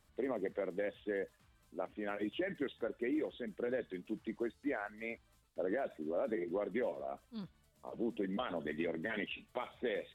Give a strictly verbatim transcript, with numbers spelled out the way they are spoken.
prima che perdesse la finale di Champions, perché io ho sempre detto in tutti questi anni, ragazzi, guardate che Guardiola mm. ha avuto in mano degli organici pazzeschi,